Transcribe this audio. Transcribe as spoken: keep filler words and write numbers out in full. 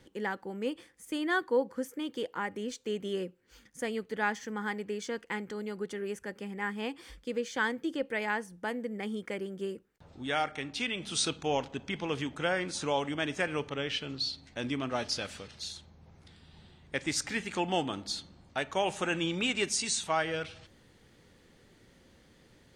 इलाकों में सेना को घुसने के आदेश दे दिए। संयुक्त राष्ट्र महानिदेशक एंटोनियो गुटेरेस का कहना है कि वे शांति के प्रयास बंद नहीं करेंगे। We are continuing to support the people of Ukraine through our humanitarian operations and human rights efforts. At this critical moment, I call for an immediate ceasefire